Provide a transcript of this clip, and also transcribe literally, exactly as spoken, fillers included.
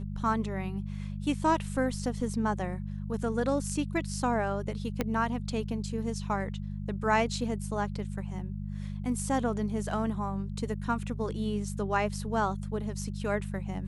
Pondering, he thought first of his mother, with a little secret sorrow that he could not have taken to his heart the bride she had selected for him, and settled in his own home to the comfortable ease the wife's wealth would have secured for him.